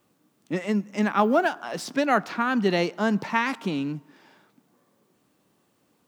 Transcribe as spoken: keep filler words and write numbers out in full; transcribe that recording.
And, and I want to spend our time today unpacking